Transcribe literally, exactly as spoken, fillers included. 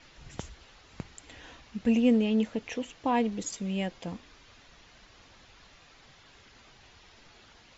блин я не хочу спать без света